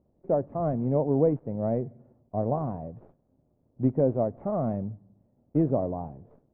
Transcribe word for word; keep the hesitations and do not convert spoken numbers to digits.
our time, you know what we're wasting, right? Our lives. Because our time is our lives.